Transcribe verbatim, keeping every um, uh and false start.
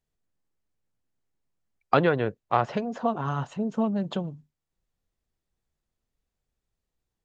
아니요, 아니요. 아, 생선? 아, 생선은 좀,